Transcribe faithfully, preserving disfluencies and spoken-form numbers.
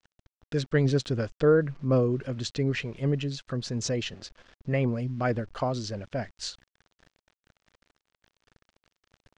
This brings us to the third mode of distinguishing images from sensations, namely by their causes and effects.